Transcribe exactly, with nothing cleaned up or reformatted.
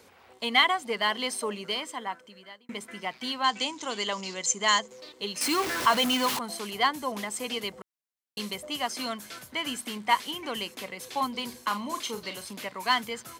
En aras de darle solidez a la actividad investigativa dentro de la universidad, el C I U ha venido consolidando una serie de proyectos de investigación de distinta índole que responden a muchos de los interrogantes